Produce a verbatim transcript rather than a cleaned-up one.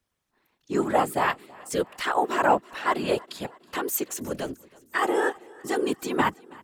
Yêu Raja, जोबथा अभाराव फारियै खेबथाम सिक्स बुदों आरो जोंनि टीमआ